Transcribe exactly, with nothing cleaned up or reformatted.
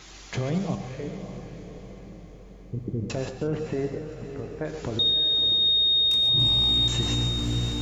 Drawing object, the tester said a perfect polynomial system.